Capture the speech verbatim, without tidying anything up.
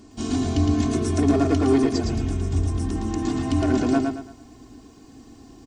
मला तर कळू द्यायचं नाही, कारण त्यांना